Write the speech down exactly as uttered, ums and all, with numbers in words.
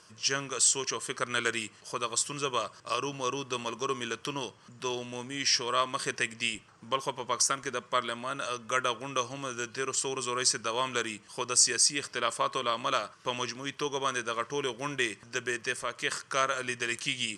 جنگ سوچ او فکر نه لري خو دغه ستونزه به ارومرو د ملګرو ملتونو د عمومي شورا مخې ته ږدي بل خو په پاکستان کې د پارلمان ګډه غونډه هم د تیرو څو ورځو راهیسې دوام لري خو د سیاسي اختلافاتو له امله په مجموعي توګه باندې دغه ټولې غونډې د بې اتفاقۍ ښکار لیدل کېږي